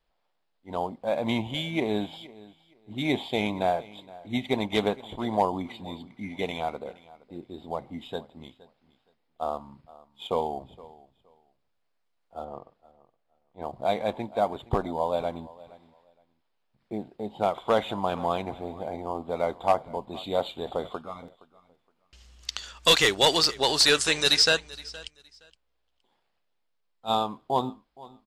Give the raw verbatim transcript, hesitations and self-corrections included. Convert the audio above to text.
You know, I mean, he is he is saying that he's going to give it three more weeks and he's, he's getting out of there, is what he said to me. Um, so, uh, you know, I, I think that was pretty well it. I mean, it, it's not fresh in my mind. If I, you know that I talked about this yesterday, if I forgot it. Okay, what was what was the other thing that he said? Um, well,